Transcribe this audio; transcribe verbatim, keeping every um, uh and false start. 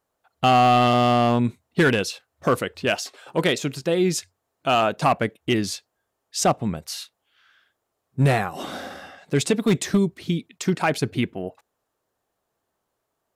Um, here it is. Perfect. Yes. Okay. So today's uh, topic is supplements. Now, there's typically two pe- two types of people